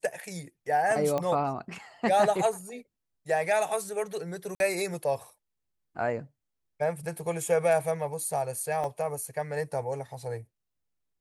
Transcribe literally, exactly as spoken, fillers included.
تاخير، يعني انا مش ايوه ناقص. فاهمك. جه على حظي، يعني جه على حظي برضو المترو جاي ايه متاخر. ايوه. فاهم؟ فضلت كل شويه بقى فاهم ابص على الساعه وبتاع، بس كمل انت وبقول لك حصل ايه.